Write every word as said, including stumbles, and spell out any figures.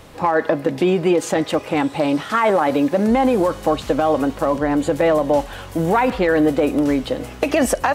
part of the Be the Essential campaign, highlighting the many workforce development programs available right here in the Dayton region. It gives us